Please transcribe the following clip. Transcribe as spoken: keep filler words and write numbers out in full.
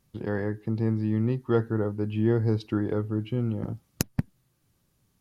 This area contains a unique record of the geohistory of Virginia.